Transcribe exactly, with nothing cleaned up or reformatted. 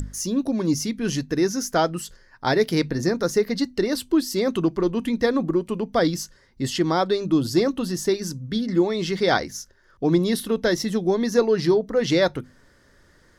Cinco municípios de três estados, área que representa cerca de três por cento do produto interno bruto do país, estimado em duzentos e seis bilhões de reais. O ministro Tarcísio Gomes elogiou o projeto.